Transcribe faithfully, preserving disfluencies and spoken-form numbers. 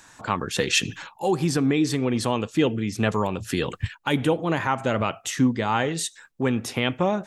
conversation. Oh, he's amazing when he's on the field, but he's never on the field. I don't want to have that about two guys when Tampa